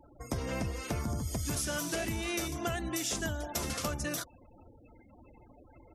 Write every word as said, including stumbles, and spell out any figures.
دوستم داری من بیشتر خاطر